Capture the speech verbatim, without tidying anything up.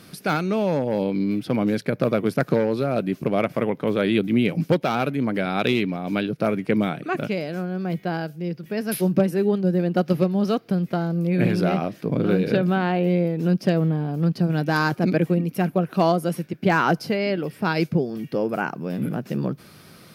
Quest'anno insomma mi è scattata questa cosa di provare a fare qualcosa io di mio, un po' tardi magari, ma meglio tardi che mai. Ma eh. che non è mai tardi, tu pensa che un paese segundo è diventato famoso a ottanta anni, esatto, non c'è mai, non c'è una, non c'è una data per cui iniziare qualcosa, se ti piace lo fai, punto, bravo, infatti è molto